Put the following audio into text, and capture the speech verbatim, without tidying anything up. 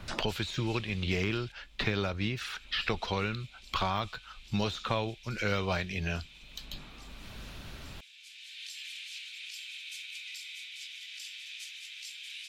Professuren in Yale, Tel Aviv, Stockholm, Prag, Moskau und Irvine inne.